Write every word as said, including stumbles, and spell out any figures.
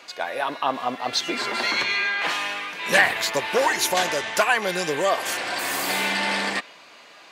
This guy, I'm, I'm, I'm, I'm speechless. Next, the boys find a diamond in the rough.